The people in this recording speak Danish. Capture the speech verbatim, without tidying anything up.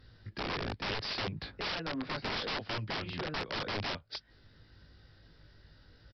Det er, det er sent. Ja, når man faktisk står foran bilen og ændrer